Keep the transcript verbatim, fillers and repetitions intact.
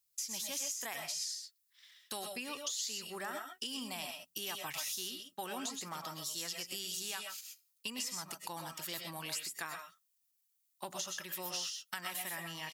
συνεχές στρες, το οποίο σίγουρα είναι η απαρχή πολλών ζητημάτων υγείας, γιατί η υγεία είναι σημαντικό να τη βλέπουμε ολιστικά, όπως ακριβώς ανέφεραν οι